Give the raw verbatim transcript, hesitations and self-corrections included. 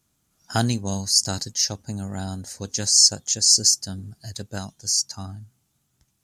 Honeywell started shopping around for just such a system at about this time.